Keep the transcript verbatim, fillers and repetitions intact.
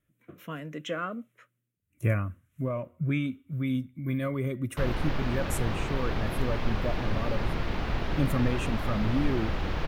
find the job. Yeah. Well, we we we know we we try to keep the episode short, and I feel like we've gotten a lot of information from you.